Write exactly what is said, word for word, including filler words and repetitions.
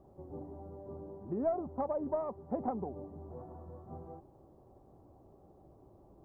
リアルサバイバーセカンド。